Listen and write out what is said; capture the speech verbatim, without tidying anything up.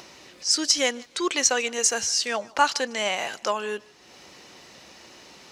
soutiennent toutes les organisations partenaires dans le